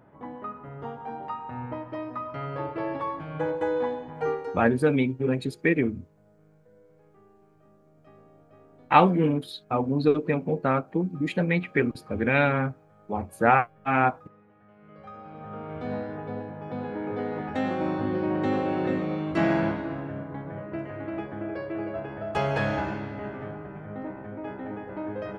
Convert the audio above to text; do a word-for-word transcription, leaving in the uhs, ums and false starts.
Vários amigos durante esse período. Alguns, alguns eu tenho contato justamente pelo Instagram, WhatsApp.